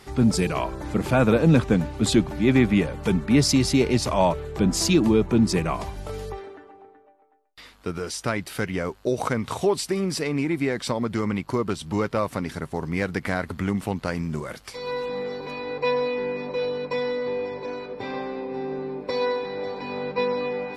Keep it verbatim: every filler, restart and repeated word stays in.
punt z a. Vir verdere inligting besoek w w w punt b c c s a punt co punt z a. Dit is tyd vir jou oggendgodsdiens en hierdie week saam met Dominee Kobus Botha van die Gereformeerde Kerk Bloemfontein Noord.